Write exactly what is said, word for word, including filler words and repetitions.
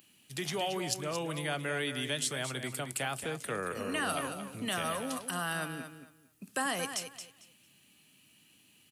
Did you always know when you got married, eventually I'm going to become Catholic? Or, or no, okay. no. Um, but